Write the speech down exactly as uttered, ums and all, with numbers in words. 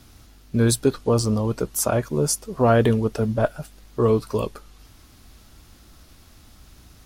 Nisbet was a noted cyclist, riding with the Bath Road Club.